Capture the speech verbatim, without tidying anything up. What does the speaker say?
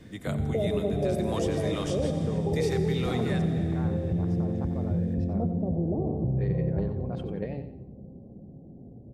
που γίνονται τις δημόσιες δηλώσεις, τις επιλογές.